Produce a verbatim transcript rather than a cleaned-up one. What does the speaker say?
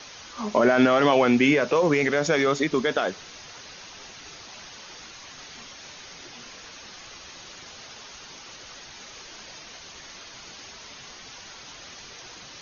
Hola Norma, buen día. Todo bien, gracias a Dios. ¿Y tú qué tal?